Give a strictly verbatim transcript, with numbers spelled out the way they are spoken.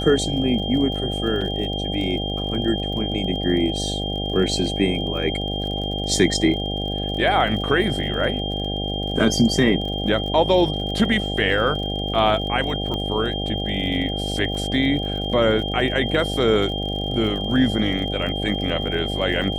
personally, you would prefer it to be one hundred twenty degrees versus being like sixty. Yeah, I'm crazy, right? That's insane. Yeah. Although, to be fair, uh, I would prefer it to be sixty, but I, I guess the the reasoning that I'm thinking of it is like I'm